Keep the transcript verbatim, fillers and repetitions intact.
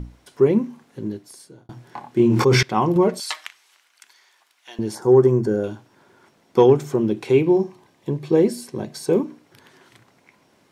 spring, and it's uh, being pushed downwards and is holding the bolt from the cable in place like so.